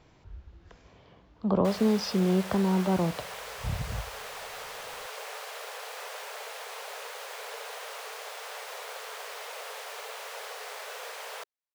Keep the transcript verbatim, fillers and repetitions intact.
грозная семейка наоборот